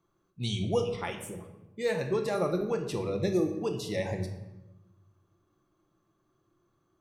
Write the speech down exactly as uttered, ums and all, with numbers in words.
你问孩子嘛，因为很多家长这个问久了，那个问起来很